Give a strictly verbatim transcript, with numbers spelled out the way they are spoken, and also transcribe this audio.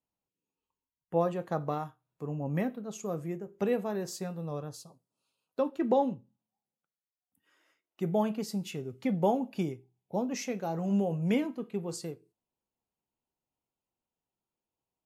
pode acabar, por um momento da sua vida, prevalecendo na oração. Então, que bom! Que bom em que sentido? Que bom que, quando chegar um momento que você